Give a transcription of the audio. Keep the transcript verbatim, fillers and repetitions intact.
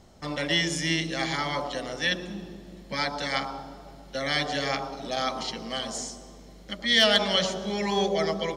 maandalizi ya hawa vijana zetu kupata daraja la ushemasi. Na pia niwashukuru wana